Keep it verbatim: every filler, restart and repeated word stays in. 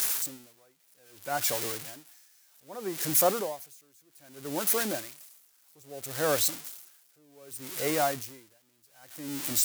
in the right at his back shoulder again. One of the Confederate officers who attended, there weren't very many, was Walter Harrison, who was the A I G, that means Acting